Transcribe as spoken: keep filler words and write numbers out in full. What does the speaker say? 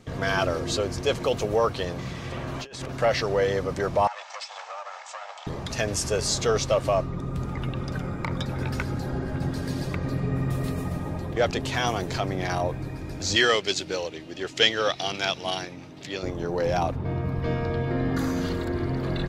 matter, so it's difficult to work in. Just a pressure wave of your body pushing the rudder in front of you tends to stir stuff up. You have to count on coming out zero visibility with your finger on that line, feeling your way out.